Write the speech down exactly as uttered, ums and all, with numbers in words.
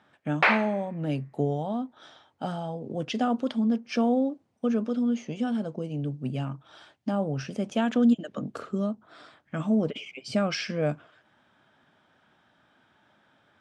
然后美国，呃，我知道不同的州或者不同的学校，它的规定都不一样。那我是在加州念的本科，然后我的学校是